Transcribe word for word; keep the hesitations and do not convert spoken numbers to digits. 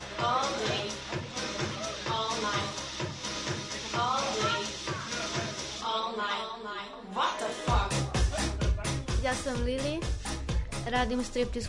all day, all night, all day, all night, all night. What the fuck? Já jsem Lily, rádim striptease